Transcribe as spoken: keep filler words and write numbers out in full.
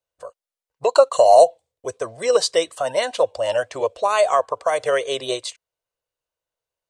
Book a call with the Real Estate Financial Planner to apply our proprietary eighty-eight